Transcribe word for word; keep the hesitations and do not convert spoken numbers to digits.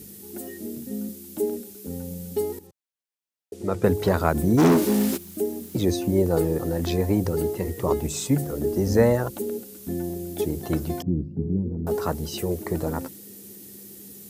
Je m'appelle Pierre Rabhi, je suis né dans le, en Algérie, dans les territoires du sud, dans le désert. J'ai été éduqué aussi bien dans ma tradition que dans la